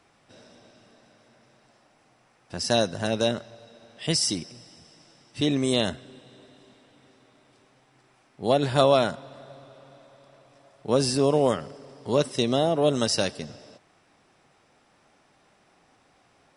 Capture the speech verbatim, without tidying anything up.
فساد هذا حسي في المياه والهواء والزروع والثمار والمساكن.